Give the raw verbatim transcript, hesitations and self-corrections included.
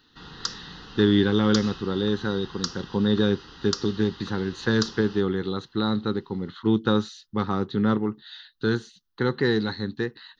de vivir al lado de la naturaleza, de conectar con ella, de, de, de pisar el césped, de oler las plantas, de comer frutas bajadas de un árbol. Entonces, creo que la gente,